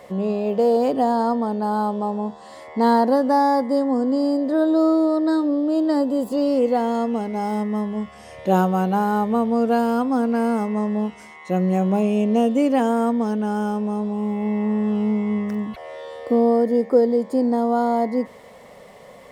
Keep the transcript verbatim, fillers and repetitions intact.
నీడే రామనామము నారదాది మునీంద్రులు నమ్మినది శ్రీరామనామము. రామనామము రామనామము రమ్యమైనది రామనామము. కోరి కొలిచిన వారి